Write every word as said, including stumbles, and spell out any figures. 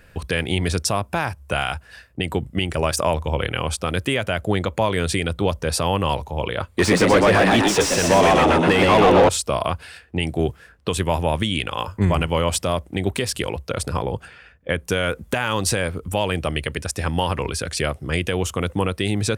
suhteen ihmiset saa päättää, niin kuin minkälaista alkoholia ne ostaa. Ne tietää, kuinka paljon siinä tuotteessa on alkoholia. Ja siis se voi tehdä itse sen valinnan, että ne ei halua ostaa niin kuin tosi vahvaa viinaa, mm. vaan ne voi ostaa niin kuin keskiolutta, jos ne haluaa. Tämä on se valinta, mikä pitäisi tehdä mahdolliseksi. Ja mä itse uskon, että monet ihmiset